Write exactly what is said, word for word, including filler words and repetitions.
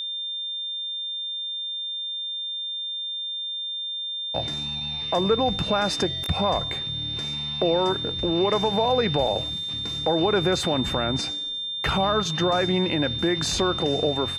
A little plastic puck. Or what of a volleyball? Or what of this one, friends? Cars driving in a big circle over